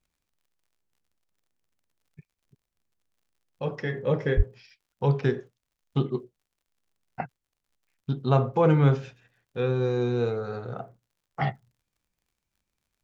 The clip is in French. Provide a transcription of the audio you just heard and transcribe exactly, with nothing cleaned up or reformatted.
Ok, ok, ok. L- La bonne meuf. Euh,